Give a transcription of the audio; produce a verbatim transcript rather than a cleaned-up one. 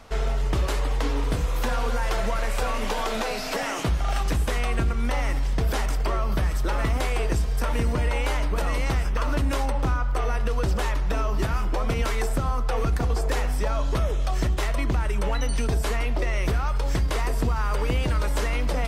Flow like water, so I'm gon' lay down. Just saying I'm the man, facts bro. Lot of haters, tell me where they at though. I'm the new pop, all I do is rap though. Want me on your song, throw a couple stats, yo. Everybody wanna do the same thing. That's why we ain't on the same page.